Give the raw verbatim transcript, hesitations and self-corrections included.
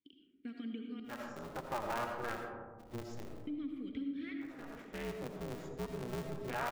và còn được gọi Trung học phổ thông hát